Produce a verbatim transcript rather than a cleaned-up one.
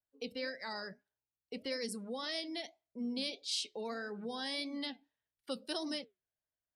if there are, if there is one niche or one fulfillment